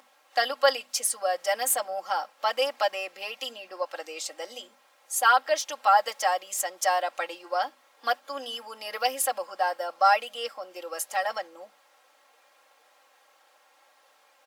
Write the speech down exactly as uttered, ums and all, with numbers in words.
ತಲುಪಲಿಚ್ಛಿಸುವ ಜನಸಮೂಹ ಪದೇ ಪದೇ ಭೇಟಿ ನೀಡುವ ಪ್ರದೇಶದಲ್ಲಿ ಸಾಕಷ್ಟು ಪಾದಚಾರಿ ಸಂಚಾರ ಪಡೆಯುವ ಮತ್ತು ನೀವು ನಿರ್ವಹಿಸಬಹುದಾದ ಬಾಡಿಗೆ ಹೊಂದಿರುವ ಸ್ಥಳವನ್ನು